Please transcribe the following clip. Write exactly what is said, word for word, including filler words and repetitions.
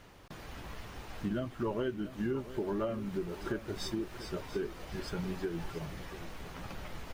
Il implorait de Dieu pour l'âme de la trépassée sa paix et sa miséricorde.